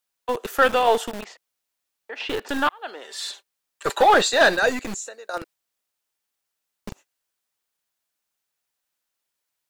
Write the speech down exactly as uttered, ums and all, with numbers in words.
for those who be saying their shit's anonymous. Of course, yeah. Now you can send it on.